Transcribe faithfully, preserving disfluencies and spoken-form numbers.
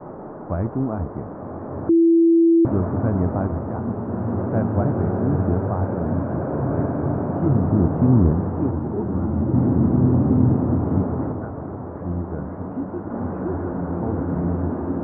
怀中案件。一九四三年八月下，在淮北中学发生了一起禁步青年救国案。起因呢是一个十七岁的女学生偷了